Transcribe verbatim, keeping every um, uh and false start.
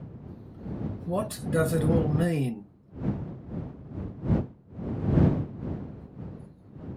What does it all mean?